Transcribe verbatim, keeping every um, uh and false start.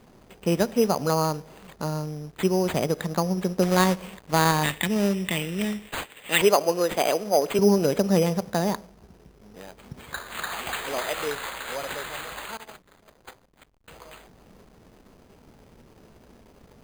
Thì rất hy vọng là uh, Chibu sẽ được thành công hơn trong tương lai, và cảm ơn cái và hy vọng mọi người sẽ ủng hộ Chibu hơn nữa trong thời gian sắp tới ạ. Yeah. Hello, Eddie. You wanna say something?